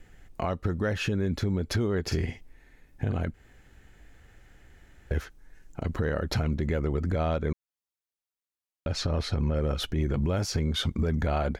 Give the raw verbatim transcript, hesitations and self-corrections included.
our progression into maturity. And I, if I pray our time together with God and bless us and let us be the blessings that God